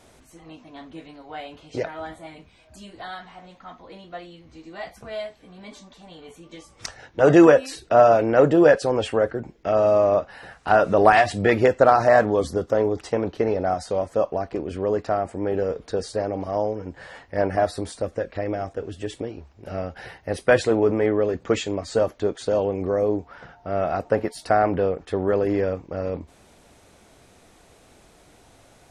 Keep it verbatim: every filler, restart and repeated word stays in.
This isn't anything I'm giving away in case you're yeah. not allowed to say anything. Do you um, have any comp- anybody you do duets with? And you mentioned Kenny. Does he just... No duets. Uh, no duets on this record. Uh, I, the last big hit that I had was the thing with Tim and Kenny and I, so I felt like it was really time for me to, to stand on my own and, and have some stuff that came out that was just me. Uh, and especially with me really pushing myself to excel and grow, uh, I think it's time to, to really... Uh, uh,